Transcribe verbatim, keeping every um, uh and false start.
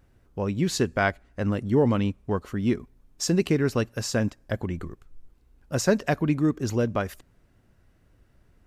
while you sit back and let your money work for you. Syndicators like Ascent Equity Group. Ascent Equity Group is led by